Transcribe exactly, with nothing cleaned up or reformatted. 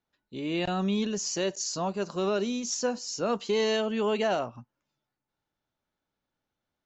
et un mille sept cent quatre-vingt-dix Saint-Pierre-du-Regard.